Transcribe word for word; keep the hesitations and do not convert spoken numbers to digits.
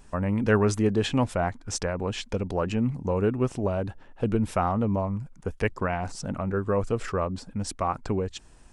There was the additional fact established that a bludgeon loaded with lead had been found among the thick grass and undergrowth of shrubs in a spot to which